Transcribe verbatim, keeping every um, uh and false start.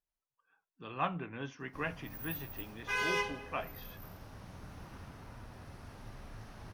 The Londoners regretted visiting this awful place.